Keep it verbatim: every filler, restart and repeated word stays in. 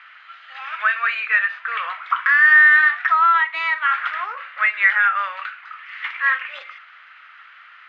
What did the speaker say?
When will you go to school? Uh, quarter of school. When you're how old? Uh, six.